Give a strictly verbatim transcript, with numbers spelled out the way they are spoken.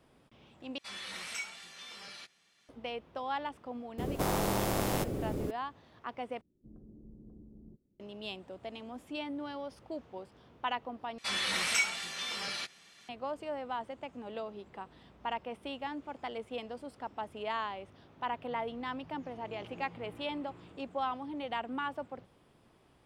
De todas las comunas de nuestra ciudad a que se emprendimiento. Tenemos cien nuevos cupos para acompañar el negocio de base tecnológica, para que sigan fortaleciendo sus capacidades, para que la dinámica empresarial siga creciendo y podamos generar más oportunidades.